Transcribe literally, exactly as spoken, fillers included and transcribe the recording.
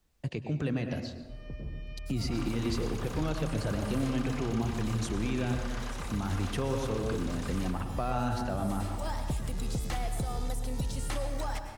que cumple metas. Y, si, y él dice, usted póngase a pensar en qué momento estuvo más feliz en su vida, más dichoso, donde tenía más paz, estaba más